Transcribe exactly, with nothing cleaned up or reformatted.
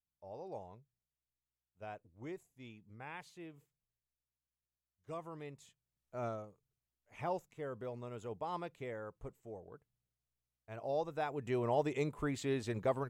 all along that with the massive government uh, health care bill known as Obamacare put forward, and all that that would do, and all the increases in government